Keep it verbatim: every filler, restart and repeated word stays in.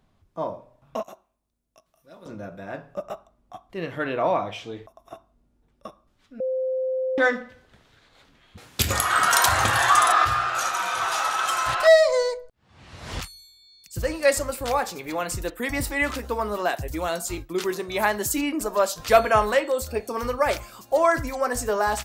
Oh. That wasn't that bad. Didn't hurt at all, actually. Turn. So thank you guys so much for watching. If you want to see the previous video, click the one on the left. If you want to see bloopers and behind the scenes of us jumping on Legos, click the one on the right. Or if you want to see the last